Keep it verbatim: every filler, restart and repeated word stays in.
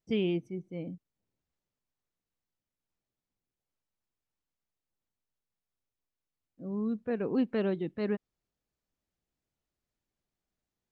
Sí, sí, sí. Uy, pero, uy, pero yo, pero